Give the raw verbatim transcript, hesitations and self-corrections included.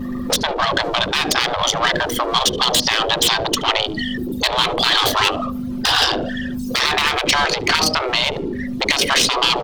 was still broken, but at that time it was a record for most months down inside the twenty in one playoff run. Uh, they had to have a jersey custom made because for some